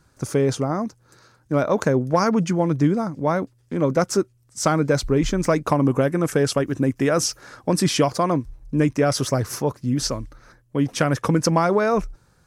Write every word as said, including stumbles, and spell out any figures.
the first round. You're like, okay, why would you want to do that? Why, you know, that's a sign of desperation. It's like Conor McGregor in the first fight with Nate Diaz. Once he shot on him, Nate Diaz was like, fuck you, son. Well, you trying to come into my world?